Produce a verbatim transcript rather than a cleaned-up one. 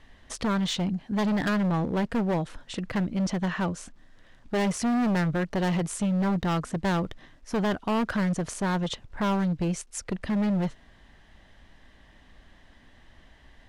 Astonishing that an animal like a wolf should come into the house, but I soon remembered that I had seen no dogs about, so that all kinds of savage, prowling beasts could come in with